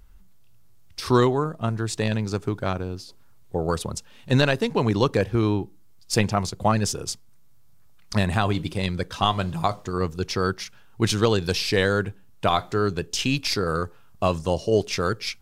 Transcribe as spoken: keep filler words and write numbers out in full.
truer understandings of who God is or worse ones. And then I think when we look at who Saint Thomas Aquinas is and how he became the common doctor of the church, which is really the shared doctor, the teacher of the whole church,